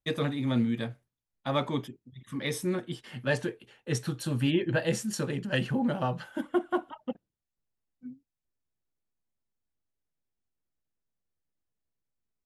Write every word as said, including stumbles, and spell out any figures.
wird dann halt irgendwann müde. Aber gut, weg vom Essen. Ich, weißt du, es tut so weh, über Essen zu reden, weil ich Hunger habe.